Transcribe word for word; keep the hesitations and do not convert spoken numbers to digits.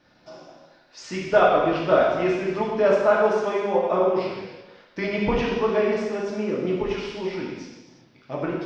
Всегда побеждать. Если вдруг ты оставил свое оружие, ты не хочешь благовествовать мир, не хочешь служить, облеки